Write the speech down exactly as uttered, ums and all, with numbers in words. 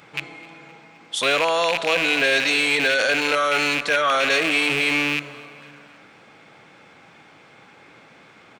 صراط الذين أنعمت عليهم